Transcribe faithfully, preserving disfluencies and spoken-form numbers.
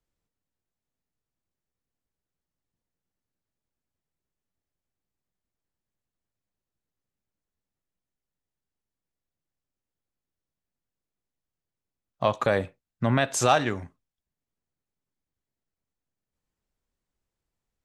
Ok. Não metes alho?